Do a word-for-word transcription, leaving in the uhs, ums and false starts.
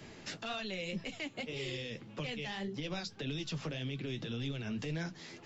Ole. Eh, porque ¿Qué tal? Llevas, te lo he dicho fuera de micro y te lo digo en antena,